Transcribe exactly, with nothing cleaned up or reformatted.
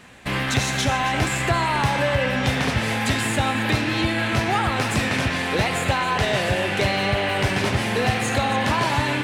Just try and start anew. Do something you want to. Let's start again. Let's go home.